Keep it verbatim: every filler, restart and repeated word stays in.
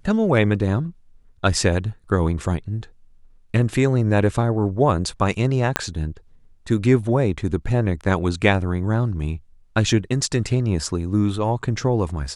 "Come away, madame," I said, growing frightened, and feeling that if I were once, by any accident, to give way to the panic that was gathering round me, I should instantaneously lose all control of myself.